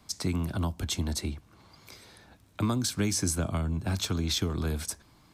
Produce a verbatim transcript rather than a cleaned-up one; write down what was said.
an opportunity. Amongst races that are naturally short-lived,